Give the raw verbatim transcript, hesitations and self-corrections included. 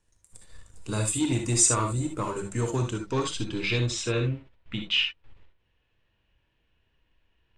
La ville est desservie par le bureau de poste de Jensen Beach.